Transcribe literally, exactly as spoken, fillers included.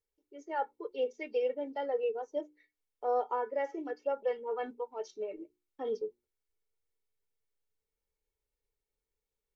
जैसे आपको एक से डेढ़ घंटा लगेगा सिर्फ अ, आगरा से मथुरा वृंदावन पहुंचने में। हाँ जी।